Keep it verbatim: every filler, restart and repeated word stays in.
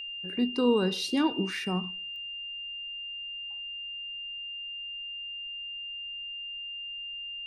Plutôt euh, chien ou chat?